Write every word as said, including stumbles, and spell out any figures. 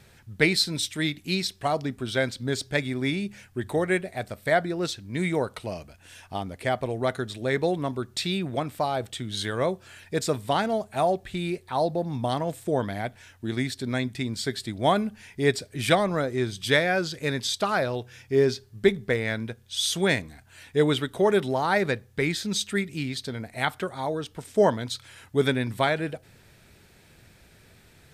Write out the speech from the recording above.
Basin Street East proudly presents Miss Peggy Lee, recorded at the fabulous New York Club. On the Capitol Records label, number T one five two zero, it's a vinyl L P album mono format, released in nineteen sixty-one. Its genre is jazz, and its style is big band swing. It was recorded live at Basin Street East in an after-hours performance with an invited